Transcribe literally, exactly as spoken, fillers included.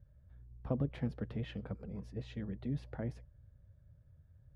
Public transportation companies issue reduced price